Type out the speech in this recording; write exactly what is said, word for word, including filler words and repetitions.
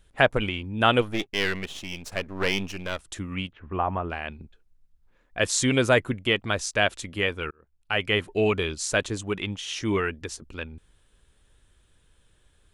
Happily, none of the air machines had range enough to reach Vlamaland. As soon as I could get my staff together, I gave orders such as would ensure discipline.